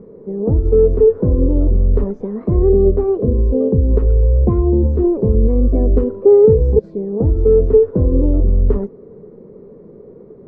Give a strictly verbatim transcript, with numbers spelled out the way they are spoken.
我就喜欢你，好想和你在一起，在一起我们就比个心。是我就喜欢你，好。